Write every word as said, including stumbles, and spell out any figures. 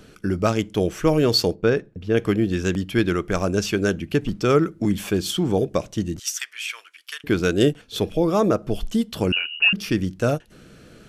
Le baryton Florian Sampey, bien connu des habitués de l'Opéra national du Capitole, où il fait souvent partie des distributions depuis quelques années, son programme a pour titre la Dolce Vita.